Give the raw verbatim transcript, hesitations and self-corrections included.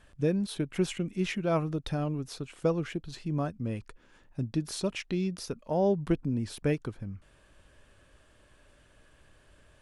Then Sir Tristram issued out of the town with such fellowship as he might make, and did such deeds that all Brittany spake of him.